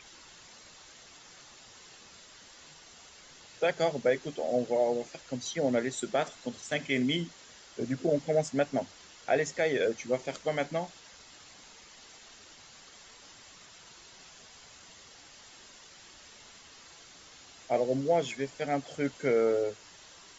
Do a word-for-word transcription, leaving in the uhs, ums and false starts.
D'accord, bah écoute, on va, on va faire comme si on allait se battre contre cinq ennemis. Euh, du coup, on commence maintenant. Allez, Sky, euh, tu vas faire quoi maintenant? Alors moi, je vais faire un truc. euh,